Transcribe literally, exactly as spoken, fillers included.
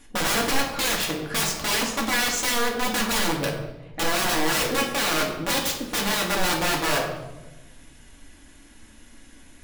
Without caution, Chris placed the bar silently behind him, and running right in front, reached for the handle above her.